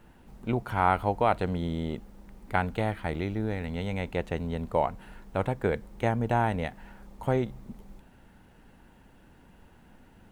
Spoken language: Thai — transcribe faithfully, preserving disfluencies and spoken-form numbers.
ลูกค้าเขาก็อาจจะมีการแก้ไขเรื่อยๆอะไรเงี้ยยังไงแกใจเย็นก่อนแล้วถ้าเกิดแก้ไม่ได้เนี่ยค่อย